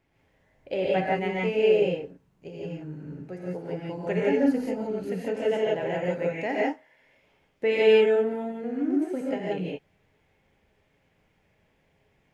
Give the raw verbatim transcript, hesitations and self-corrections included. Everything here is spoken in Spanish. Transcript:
Eh, para tener que, eh, pues como en concreto, no sé, no sé cuál es la palabra correcta, pero no, no fue tan bien.